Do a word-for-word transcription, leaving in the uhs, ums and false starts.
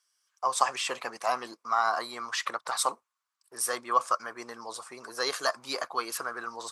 أو صاحب الشركة بيتعامل مع أي مشكلة بتحصل، إزاي بيوفق ما بين الموظفين، إزاي يخلق بيئة كويسة ما بين الموظفين.